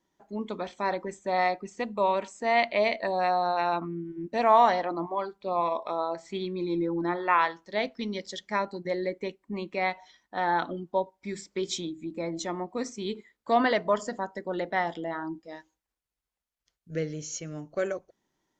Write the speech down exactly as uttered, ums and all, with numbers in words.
appunto per fare queste, queste borse e ehm, però erano molto eh, simili le une all'altra e quindi ho cercato delle tecniche eh, un po' più specifiche, diciamo così, come le borse fatte con le perle anche. Bellissimo. Quello